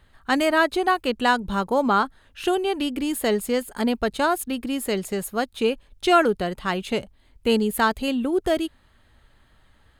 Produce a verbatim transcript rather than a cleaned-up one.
અને રાજ્યના કેટલાક ભાગોમાં શૂન્ય ડિગ્રી સેલ્સિયસ અને પચાસ ડિગ્રી સેલ્સિયસ વચ્ચે જળઉતર થાય છે તેની સાથે લૂ તરી